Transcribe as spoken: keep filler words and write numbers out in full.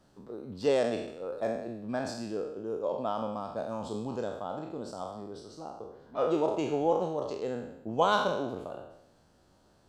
Jerry en mensen die de, de opname maken en onze moeder en vader, die kunnen s'avonds niet rustig slapen. Maar je wordt tegenwoordig word je in een wagen overvallen.